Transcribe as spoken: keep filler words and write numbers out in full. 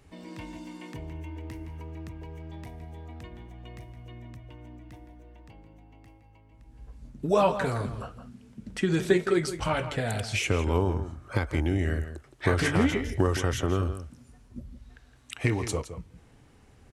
Welcome to the Thinklings podcast. Shalom. Happy New Year. Happy Rosh, New Year. Rosh Hashanah. Hey, what's up?